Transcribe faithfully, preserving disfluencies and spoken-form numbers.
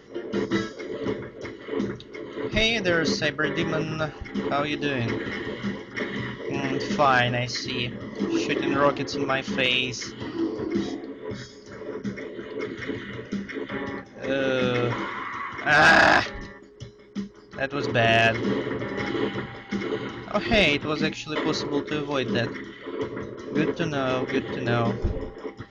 Hey there, Cyberdemon. How you doing? Mm, fine, I see. Shooting rockets in my face. Uh, ah! That was bad. Oh hey, it was actually possible to avoid that. Good to know, good to know.